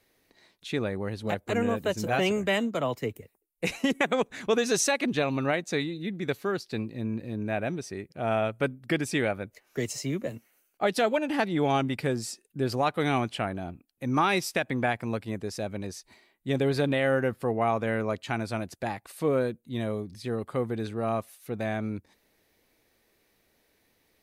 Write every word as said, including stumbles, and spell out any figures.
Chile, where his wife. I, I don't know if that's a thing, Ben, but I'll take it. yeah, well, well, there's a second gentleman, right? So you, you'd be the first in in, in that embassy. Uh, but good to see you, Evan. Great to see you, Ben. All right, so I wanted to have you on because there's a lot going on with China. And my stepping back and looking at this, Evan, is, you know, there was a narrative for a while there, like China's on its back foot, you know, zero COVID is rough for them.